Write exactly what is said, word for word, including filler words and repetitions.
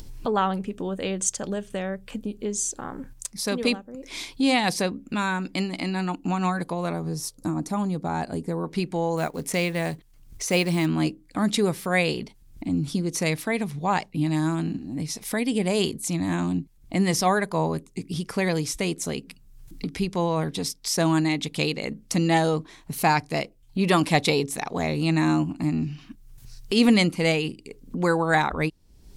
allowing people with AIDS to live there. Could you, is um, so can you pe- elaborate? Yeah. So um, in in one article that I was uh, telling you about, like there were people that would say to say to him, like, "Aren't you afraid?" And he would say, "Afraid of what?" You know, and they said, "Afraid to get AIDS." You know, and in this article, it, he clearly states like people are just so uneducated to know the fact that you don't catch AIDS that way. You know, and even in today where we're at, right?